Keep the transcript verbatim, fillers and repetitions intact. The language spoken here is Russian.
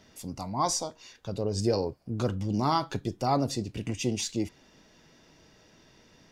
Фантомаса, который сделал Горбуна, Капитана, все эти приключенческие